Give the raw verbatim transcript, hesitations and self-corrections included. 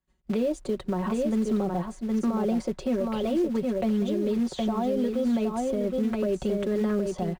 There stood my husband's stood mother, my husband's smiling mother, satirically, smiling with Benjamin's shy little maidservant waiting to announce her.